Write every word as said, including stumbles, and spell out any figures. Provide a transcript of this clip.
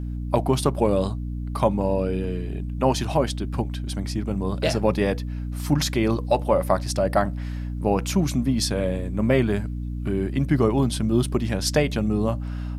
Augustoprøret kommer øh, når sit højeste punkt, hvis man kan sige det på en måde. Ja. Altså hvor det er et full-scale oprør faktisk, der er i gang, hvor tusindvis af normale øh, indbyggere i Odense mødes på de her stadionmøder,